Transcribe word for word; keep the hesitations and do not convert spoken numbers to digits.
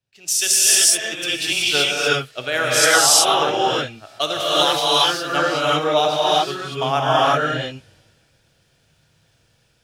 consistent with the teachings of, of Aristotle and other philosophers, a number of philosophers, modern, and